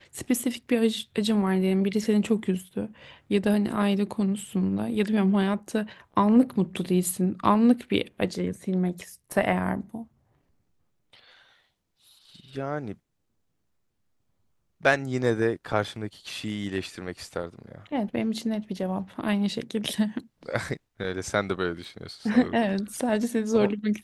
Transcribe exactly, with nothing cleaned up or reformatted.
Spesifik bir acı, acın var diyelim. Biri seni çok üzdü. Ya da hani aile konusunda ya da bilmiyorum hayatta anlık mutlu değilsin. Anlık bir acıyı silmek ise eğer bu. Yani ben yine de karşımdaki kişiyi iyileştirmek isterdim ya. Evet, benim için net bir cevap. Aynı şekilde. Öyle sen de böyle düşünüyorsun sanırım. Evet, sadece seni Ama zorlamak